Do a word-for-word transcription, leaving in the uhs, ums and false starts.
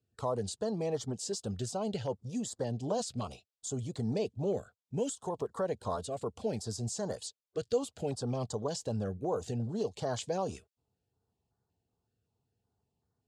Card and spend management system designed to help you spend less money so you can make more. Most corporate credit cards offer points as incentives, but those points amount to less than their worth in real cash value.